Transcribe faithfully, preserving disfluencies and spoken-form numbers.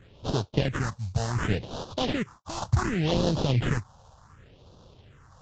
Ketchup bullshit. Okay, pretty rare some shit.